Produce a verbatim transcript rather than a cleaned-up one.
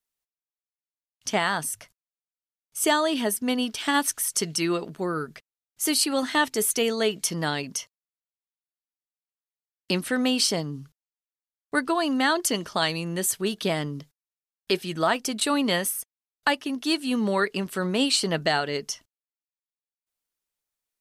Task. Sally has many tasks to do at work, so she will have to stay late tonight. Information. We're going mountain climbing this weekend. If you'd like to join us, I can give you more information about it.